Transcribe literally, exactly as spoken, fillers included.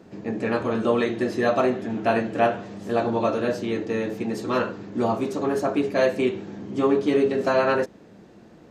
Entrena con el doble de intensidad para intentar entrar en la convocatoria el siguiente fin de semana. ¿Los has visto con esa pizca de decir, yo me quiero intentar ganar